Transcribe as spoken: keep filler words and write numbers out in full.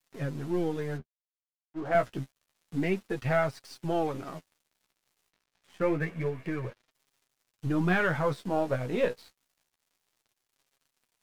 And the rule is you have to make the task small enough so that you'll do it, no matter how small that is.